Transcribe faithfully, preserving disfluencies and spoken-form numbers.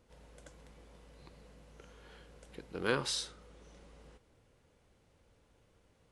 Get the mouse.